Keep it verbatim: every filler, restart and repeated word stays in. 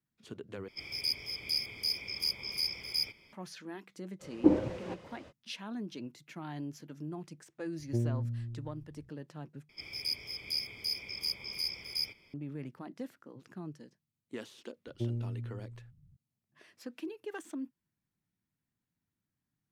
So that there is cross-reactivity, it can be quite challenging to try and sort of not expose yourself to one particular type of... It can be really quite difficult, can't it? Yes, that, that's entirely correct. So can you give us some